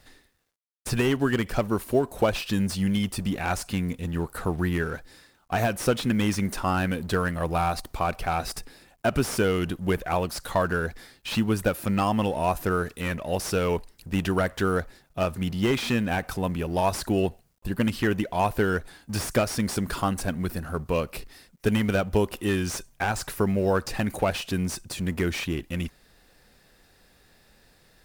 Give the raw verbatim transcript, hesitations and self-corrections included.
Today we're going to cover four questions you need to be asking in your career. I had such an amazing time during our last podcast episode with Alex Carter. She was that phenomenal author and also the director of mediation at Columbia Law School. You're going to hear the author discussing some content within her book. The name of that book is Ask for More, ten Questions to Negotiate Anything.